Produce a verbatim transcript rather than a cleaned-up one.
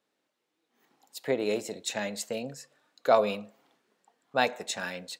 It's pretty easy to change things. Go in, make the change